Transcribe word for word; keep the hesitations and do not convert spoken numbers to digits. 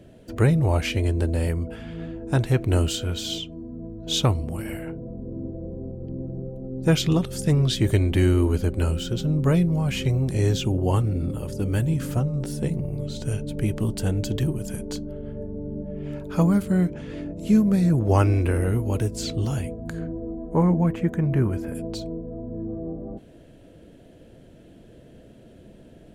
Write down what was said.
brainwashing in the name, and hypnosis somewhere. There's a lot of things you can do with hypnosis, and brainwashing is one of the many fun things that people tend to do with it. However, you may wonder what it's like, or what you can do with it.